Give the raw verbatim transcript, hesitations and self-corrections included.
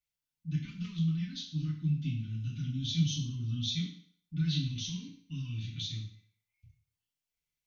De cap de les maneres podrà contindre determinacions sobre ordenació, règim del sòl o de l'edificació.